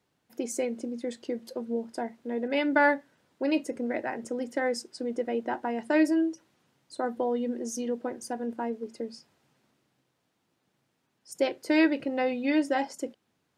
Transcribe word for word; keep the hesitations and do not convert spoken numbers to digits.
fifty centimetres cubed of water. Now remember, we need to convert that into litres, so we divide that by a thousand, so our volume is zero point seven five litres. Step two, we can now use this to